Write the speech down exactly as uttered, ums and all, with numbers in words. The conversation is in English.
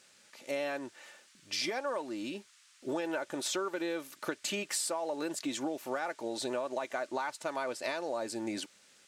And generally, when a conservative critiques Saul Alinsky's Rule for Radicals, you know, like I, last time I was analyzing these